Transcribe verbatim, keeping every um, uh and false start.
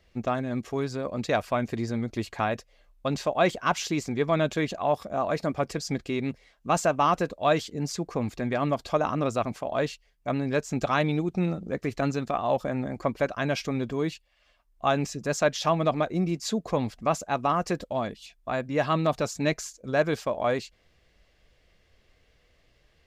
und deine Impulse und ja, vor allem für diese Möglichkeit. Und für euch abschließend, wir wollen natürlich auch äh, euch noch ein paar Tipps mitgeben. Was erwartet euch in Zukunft? Denn wir haben noch tolle andere Sachen für euch. Wir haben in den letzten drei Minuten, wirklich, dann sind wir auch in, in komplett einer Stunde durch. Und deshalb schauen wir noch mal in die Zukunft. Was erwartet euch? Weil wir haben noch das Next Level für euch.